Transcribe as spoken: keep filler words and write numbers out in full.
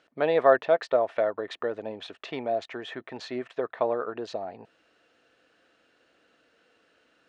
Many of our textile fabrics bear the names of tea masters who conceived their color or design.